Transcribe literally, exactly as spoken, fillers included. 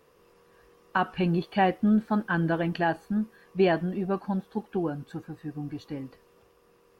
Abhängigkeiten von anderen Klassen werden über Konstruktoren zur Verfügung gestellt.